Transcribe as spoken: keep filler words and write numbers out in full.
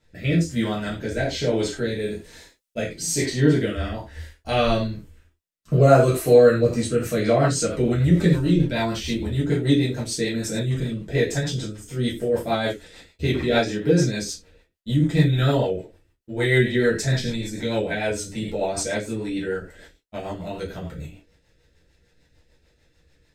enhanced view on them because that show was created like six years ago now. Um, what I look for and what these red flags are and stuff. But when you can read the balance sheet, when you can read the income statements, and you can pay attention to the three, four, five K P Is of your business, you can know where your attention needs to go as the boss, as the leader um, of the company.